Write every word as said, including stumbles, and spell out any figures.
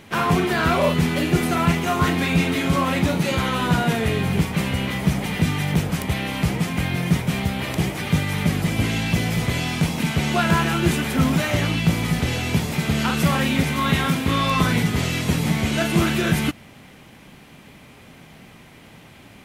Oh no, it looks like I'm being ironic again. Well, I don't listen to them. I try to use my own mind. That's what it does.